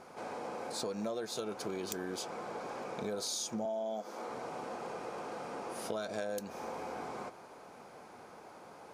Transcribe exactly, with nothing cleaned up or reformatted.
So another set of tweezers. You got a small flathead